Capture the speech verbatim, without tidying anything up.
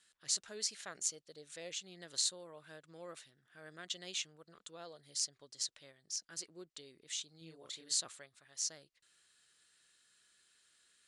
I suppose he fancied that if Virginie never saw or heard more of him, her imagination would not dwell on his simple disappearance, as it would do if she knew what he was suffering for her sake.